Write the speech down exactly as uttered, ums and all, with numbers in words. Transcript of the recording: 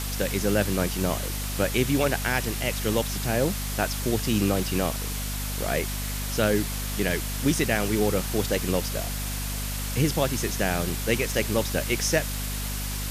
is eleven ninety-nine, but if you want to add an extra lobster tail, that's fourteen ninety-nine, right? So, you know, we sit down, we order four steak and lobster. His party sits down, they get steak and lobster, except